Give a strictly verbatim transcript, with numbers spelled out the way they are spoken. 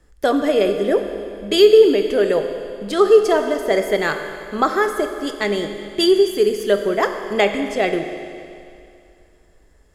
తొంభై ఐదులో డీడీ మెట్రోలో జూహీ చావ్లా సరసన మహాశక్తి అనే టీవీ సిరీస్లో కూడా నటించాడు.